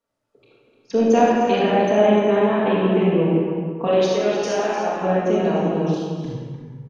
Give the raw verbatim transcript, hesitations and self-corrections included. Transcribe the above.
Zuntzak zigarretaren lana egiten du, kolesterol txarra zapaltzen lagunduz.